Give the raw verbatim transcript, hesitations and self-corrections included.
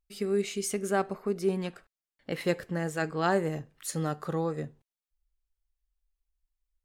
принюхивающийся к запаху денег, эффектное заглавие «Цена крови».